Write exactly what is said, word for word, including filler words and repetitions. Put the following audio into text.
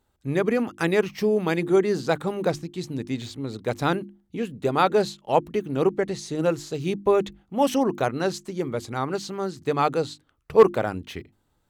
نیٔبرِم اَنٮ۪ر چھُ منہِ گٲڈِس زخم گژھنہٕ کِس نٔتیٖجَس منٛز گژھان، یُس دٮ۪ماغس آپٹک نٔرٛو پٮ۪ٹھٕ سِگنل صحیح پٲٹھۍ موصوٗل کرنس تہٕ یِم ویژھناونس منٛز دٮ۪ماغس ٹھوٚر کران چھِ۔